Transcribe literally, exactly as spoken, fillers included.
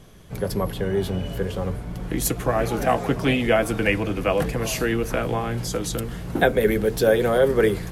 Got some opportunities and finished on them. Are you surprised with how quickly you guys have been able to develop chemistry with that line so soon? Uh, maybe, but, uh, you know, everybody